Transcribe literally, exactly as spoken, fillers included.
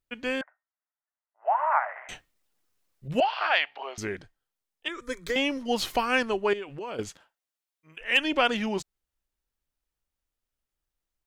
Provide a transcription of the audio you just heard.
today. Why? Why, Blizzard? It, the game was fine the way it was. Anybody who was